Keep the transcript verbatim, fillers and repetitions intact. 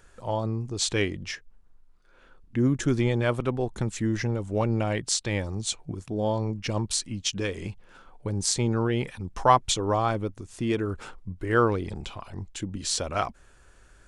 on the stage. Due to the inevitable confusion of one-night stands with long jumps each day, when scenery and props arrive at the theater barely in time to be set up,